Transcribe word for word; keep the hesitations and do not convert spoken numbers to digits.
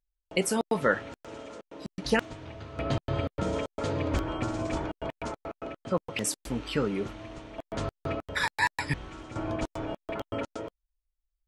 It's over. He can't. Focus won't kill you.